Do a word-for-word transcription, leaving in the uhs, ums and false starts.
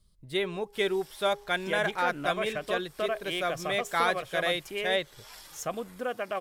जे मुख्य रूपसँ कन्नड़ आ तमिल चलचित्रसभमे काज करैत छथि। समुद्र तट